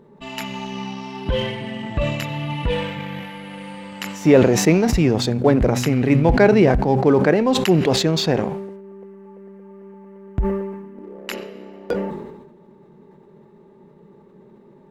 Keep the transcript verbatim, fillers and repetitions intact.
Si el recién nacido se encuentra sin ritmo cardíaco, colocaremos puntuación cero.